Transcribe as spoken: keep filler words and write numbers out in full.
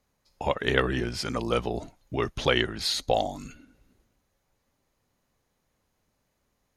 are areas in a level where players spawn.